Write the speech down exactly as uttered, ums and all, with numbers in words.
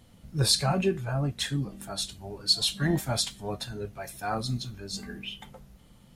The Skagit Valley Tulip Festival is a spring festival attended by thousands of visitors.